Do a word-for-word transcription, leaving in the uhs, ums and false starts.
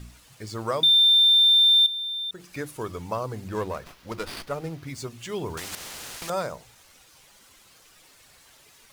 is around the perfect gift for the mom in your life with a stunning piece of jewelry. Nile.